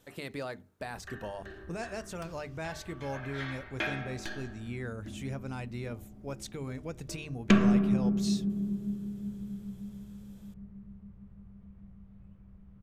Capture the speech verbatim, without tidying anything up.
I can't be like basketball. Well, that, that's what I like basketball. Doing it within basically the year, so you have an idea of what's going, what the team will be like, helps.